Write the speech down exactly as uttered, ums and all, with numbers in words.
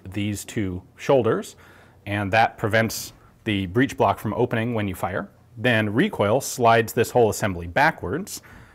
these two shoulders, and that prevents the breech block from opening when you fire. Then recoil slides this whole assembly backwards,